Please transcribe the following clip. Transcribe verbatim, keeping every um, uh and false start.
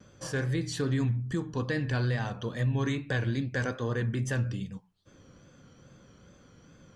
servizio di un più potente alleato e morì per l'imperatore bizantino.